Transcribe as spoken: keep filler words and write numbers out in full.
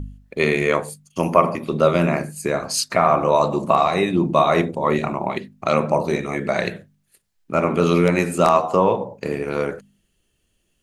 e sono partito da Venezia, scalo a Dubai, Dubai poi a Hanoi, aeroporto di Hanoi Bay. Era un viaggio organizzato e